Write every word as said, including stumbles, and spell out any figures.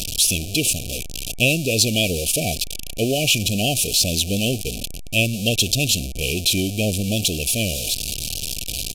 think differently. And, as a matter of fact, a Washington office has been opened, and much attention paid to governmental affairs.